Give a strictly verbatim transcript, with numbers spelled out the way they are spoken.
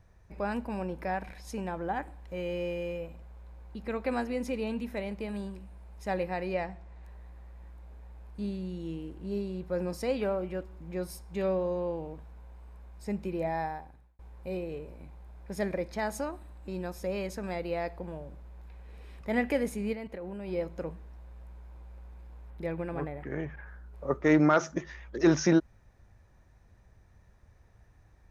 puedan comunicar sin hablar, eh, y creo que más bien sería indiferente a mí, se alejaría. Y, y pues no sé, yo, yo, yo, yo sentiría eh, pues el rechazo, y no sé, eso me haría como tener que decidir entre uno y otro, de alguna manera. Ok, okay, más el silencio